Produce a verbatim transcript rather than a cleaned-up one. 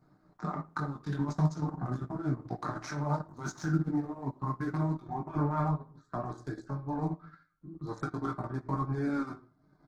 Tak ty nemocnice pravděpodobně pokračovat. Ve středu by mělo proběhnout volba nového starosty Istanbulu. Zase to bude pravděpodobně